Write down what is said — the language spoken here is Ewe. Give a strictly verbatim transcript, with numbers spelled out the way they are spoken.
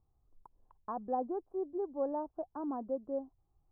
Abladzoti blibo la ƒe amadede